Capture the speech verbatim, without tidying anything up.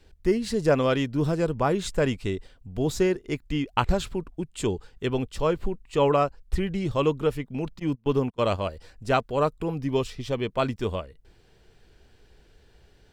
তেইশে জানুয়ারি দুহাজার বাইশ তারিখে বোসের একটি আঠাশ ফুট উচ্চ এবং ছয় ফুট চওড়া থ্রি ডি হলোগ্রাফিক মূর্তি উদ্বোধন করা হয়, যা পরাক্রম দিবস হিসাবে পালিত হয়।